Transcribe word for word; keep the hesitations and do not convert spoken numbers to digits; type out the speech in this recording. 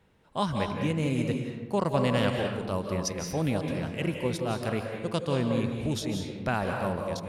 Ahmed Geneid, korva-, nenä- ja kurkkutautien sekä foniatrian erikoislääkäri, joka toimii H U Sin pää- ja kaulakeskuksen